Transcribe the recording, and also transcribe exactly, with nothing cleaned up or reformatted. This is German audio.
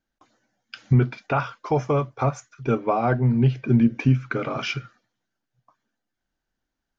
Mit Dachkoffer passt der Wagen nicht in die Tiefgarage.